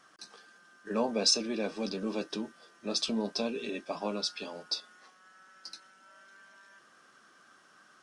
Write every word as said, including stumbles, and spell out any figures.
Lamb a salué la voix de Lovato, l'instrumental et les paroles inspirantes.